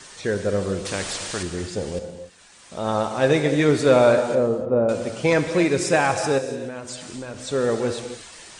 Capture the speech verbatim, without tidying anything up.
shared that over text pretty recently. Uh, I think of you as uh, uh, the, the complete assassin, Matt, Matt Sura